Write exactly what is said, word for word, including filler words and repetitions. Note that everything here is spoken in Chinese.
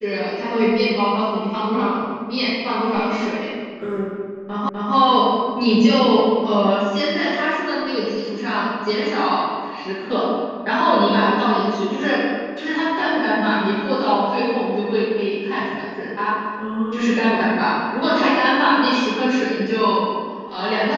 是它会面包告诉你放多少面，放多少水，嗯然后你就呃先在他说的那个基础上减少十克，然后你把它倒进去，就是就是它干不干巴，你和到最后你就会可以看出来，就是它就是干不哦干巴。如果太干巴，那十克水你就呃两三